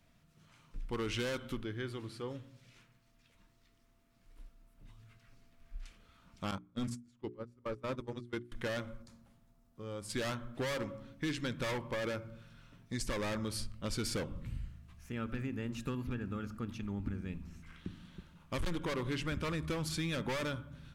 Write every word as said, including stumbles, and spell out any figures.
Projeto de resolução. Ah, antes, desculpa, antes de mais nada, vamos verificar uh, se há quórum regimental para instalarmos a sessão. Senhor presidente, todos os vereadores continuam presentes. Havendo quórum regimental, então, sim, agora